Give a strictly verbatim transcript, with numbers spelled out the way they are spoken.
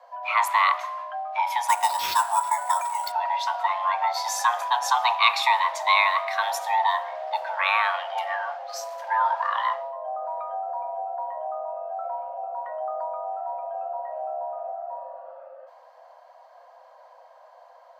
has that. It feels like there's a subwoofer built into it or something. Like there's just some, something extra that's there that comes through the, the ground, you know, just thrill about it.